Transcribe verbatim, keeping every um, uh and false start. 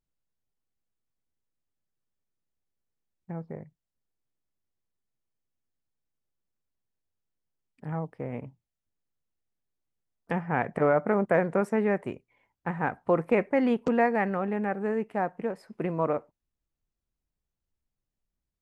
Ok. Ah, ok. Ajá, te voy a preguntar entonces yo a ti. Ajá, ¿por qué película ganó Leonardo DiCaprio su primor-